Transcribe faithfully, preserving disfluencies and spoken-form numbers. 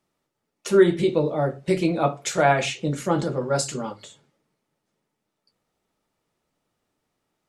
Three people are picking up trash in front of a restaurant.